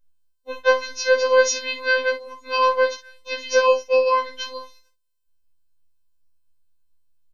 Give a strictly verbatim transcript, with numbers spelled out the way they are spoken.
Und dankenswerterweise wegen einer guten Arbeit, die diese Aufbauagentur.